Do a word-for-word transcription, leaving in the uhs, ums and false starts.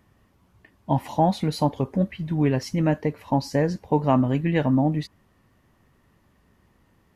En France, le Centre Pompidou et la Cinémathèque française programment régulièrement du cinéma.